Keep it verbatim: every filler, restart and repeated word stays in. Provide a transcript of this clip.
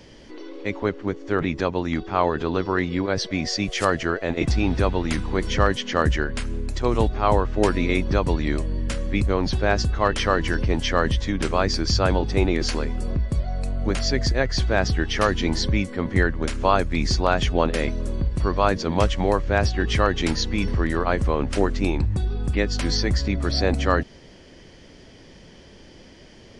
Equipped with thirty watt power delivery U S B C charger and eighteen watt quick charge charger, total power forty-eight watts, Beatone's fast car charger can charge two devices simultaneously. With six x faster charging speed compared with five V one A, provides a much more faster charging speed for your iPhone fourteen, gets to sixty percent charge.